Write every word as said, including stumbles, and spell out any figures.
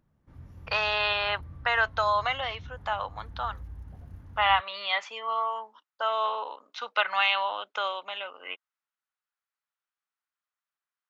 Eh, pero todo me lo he disfrutado un montón. Para mí ha sido todo súper nuevo, todo me lo